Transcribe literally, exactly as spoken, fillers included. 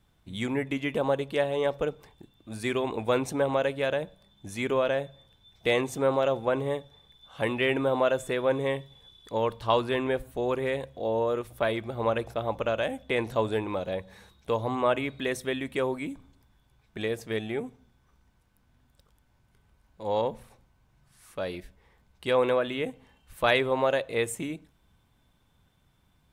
Unit digit हमारी क्या है यहाँ पर, ज़ीरो वंस में हमारा क्या आ रहा है, ज़ीरो आ रहा है, टेंस में हमारा वन है, हंड्रेड में हमारा सेवन है, और थाउजेंड में फोर है, और फाइव में हमारा कहाँ पर आ रहा है, टेन थाउजेंड में आ रहा है। तो हमारी प्लेस वैल्यू क्या होगी, प्लेस वैल्यू ऑफ फाइव क्या होने वाली है, फाइव हमारा ऐसी